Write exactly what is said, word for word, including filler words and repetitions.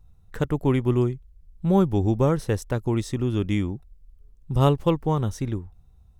পৰীক্ষাটো কৰিবলৈ মই বহুবাৰ চেষ্টা কৰিছিলোঁ যদিও ভাল ফল পোৱা নাছিলোঁ।